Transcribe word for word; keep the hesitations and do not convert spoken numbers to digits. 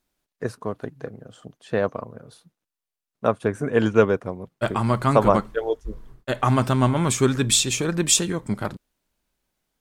Escort'a gidemiyorsun. Şey yapamıyorsun. Ne yapacaksın? Elizabeth ama. E, ama kanka Sabah bak. E, ama tamam ama şöyle de bir şey şöyle de bir şey yok mu kardeşim?